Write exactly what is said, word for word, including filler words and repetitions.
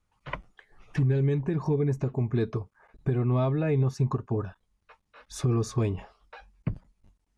Finalmente el joven está completo, pero no habla y no se incorpora, solo sueña.